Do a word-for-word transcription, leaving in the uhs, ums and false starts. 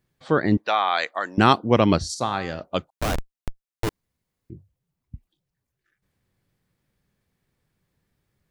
suffer and die are not what a Messiah, a Christ.